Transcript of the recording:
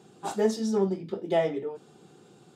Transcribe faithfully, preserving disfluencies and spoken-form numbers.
This is the one that you put the game in.